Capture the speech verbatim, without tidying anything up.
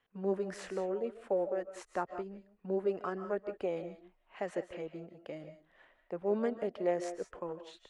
moving slowly forward, stopping, moving onward again, hesitating again. The woman at last approached.